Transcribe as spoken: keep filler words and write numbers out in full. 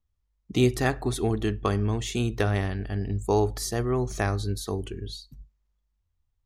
The attack was ordered by Moshe Dayan and involved several thousand soldiers.